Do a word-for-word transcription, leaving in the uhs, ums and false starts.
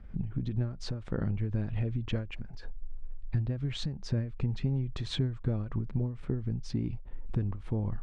who did not suffer under that heavy judgment, and ever since I have continued to serve God with more fervency than before.